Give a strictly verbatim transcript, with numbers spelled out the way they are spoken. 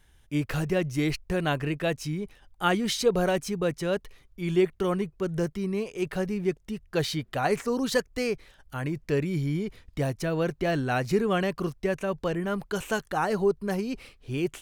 एखाद्या ज्येष्ठ नागरिकाची आयुष्यभराची बचत इलेक्ट्रॉनिक पद्धतीने एखादी व्यक्ती कशी काय चोरू शकते आणि तरीही त्याच्यावर त्या लाजिरवाण्या कृत्याचा परिणाम कसा काय होत नाही हेच